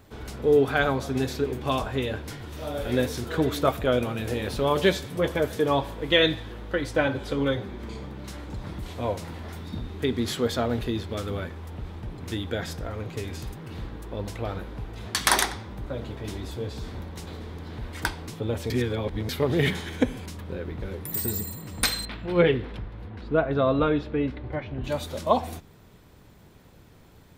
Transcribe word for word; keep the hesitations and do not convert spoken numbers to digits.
all housed in this little part here, and there's some cool stuff going on in here. So I'll just whip everything off. Again, pretty standard tooling. Oh, P B Swiss Allen keys, by the way, the best Allen keys on the planet. Thank you, P B Swiss, for letting me hear the arguments from you. There we go. This is a... Whee. So that is our low speed compression adjuster off.